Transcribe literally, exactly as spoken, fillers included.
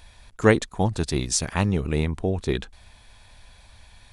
Great quantities are annually imported.